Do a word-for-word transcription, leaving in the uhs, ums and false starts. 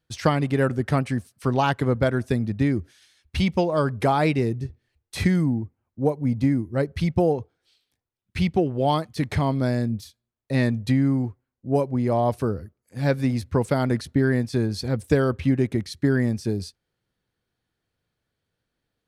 is trying to get out of the country for lack of a better thing to do. People are guided to what we do, right? People, people want to come and, and do what we offer, have these profound experiences, have therapeutic experiences.